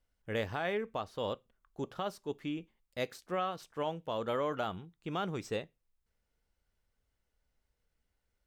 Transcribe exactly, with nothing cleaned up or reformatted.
ৰেহাইৰ পাছত কোঠাছ coffee extra strong পাউদাৰৰ দাম কিমান হৈছে?